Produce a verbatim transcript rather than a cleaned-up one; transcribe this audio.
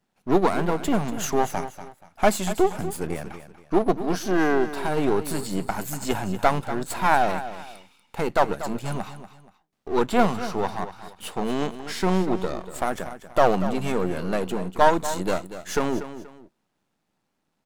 如果按照这样的说法，他其实都很自恋的。如果不是他有自己把自己很当盆菜，他也到不了今天了。我这样说哈，从生物的发展到我们今天有人类这种高级的生物，